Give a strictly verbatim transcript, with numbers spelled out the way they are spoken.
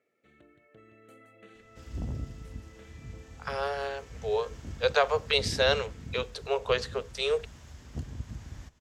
Ah, boa. Eu tava pensando, eu, uma coisa que eu tenho